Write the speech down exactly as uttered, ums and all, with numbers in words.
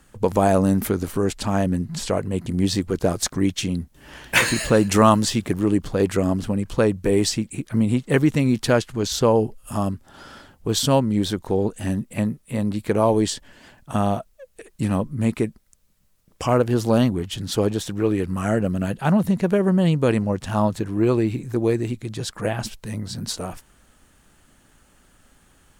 a violin for the first time and start making music without screeching. If he played drums, he could really play drums. When he played bass, he, he I mean, he, everything he touched was so um, was so musical, and and and he could always, uh, you know, make it part of his language. And so I just really admired him. And I I don't think I've ever met anybody more talented, really, the way that he could just grasp things and stuff.